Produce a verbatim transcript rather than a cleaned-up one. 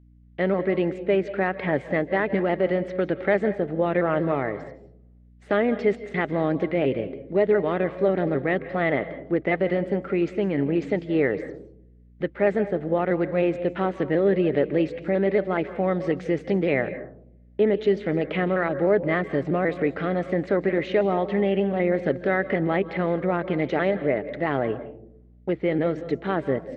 An orbiting spacecraft has sent back new evidence for the presence of water on Mars. Scientists have long debated whether water flowed on the red planet, with evidence increasing in recent years. The presence of water would raise the possibility of at least primitive life forms existing there. Images from a camera aboard NASA's Mars Reconnaissance Orbiter show alternating layers of dark and light-toned rock in a giant rift valley. Within those deposits,